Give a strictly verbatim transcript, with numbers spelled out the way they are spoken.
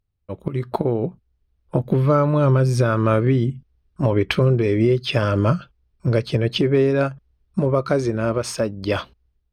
kuliko okuvaamu amazzi amabi mu bitundu eby'ekyama nga kino kibeera mu bakazi n'abasajja.